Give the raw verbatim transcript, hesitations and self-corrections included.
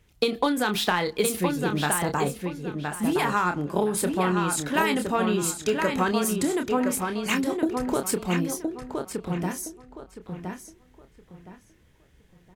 In unserem Stall ist für jeden was dabei. Wir haben große Ponys, kleine Ponys, dicke Ponys, dünne Ponys, lange und kurze Ponys. Und das und das und das.